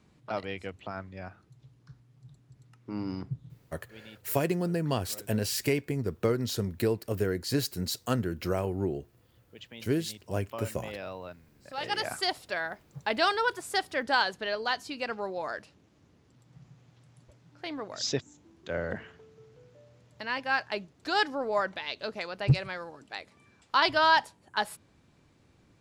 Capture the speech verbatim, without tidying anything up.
That'd be a good plan, yeah. Hmm. Fighting when they must and escaping the burdensome guilt of their existence under Drow rule. Which means Drizzt liked the thought. And, so I got yeah. a sifter. I don't know what the sifter does, but it lets you get a reward. Claim reward. Sifter. And I got a good reward bag. Okay, what'd I get in my reward bag? I got a